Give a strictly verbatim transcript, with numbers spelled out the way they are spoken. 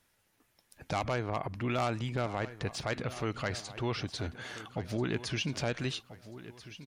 Dabei war Abdullah ligaweit der zweiterfolgreichste Torschütze, obwohl er zwischenzeitlich